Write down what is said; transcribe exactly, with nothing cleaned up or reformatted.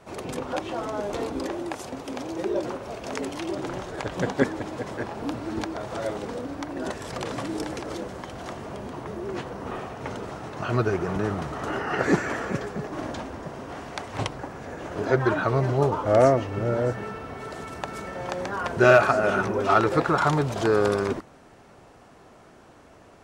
محمد هيجنني. بيحب الحمام هو. اه ده على فكرة حامد